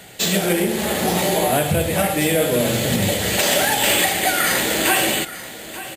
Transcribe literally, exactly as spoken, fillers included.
Vai pra derradeira agora.